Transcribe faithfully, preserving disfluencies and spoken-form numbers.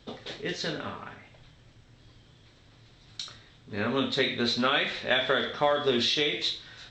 It's an eye. Now I'm going to take this knife, after I've carved those shapes,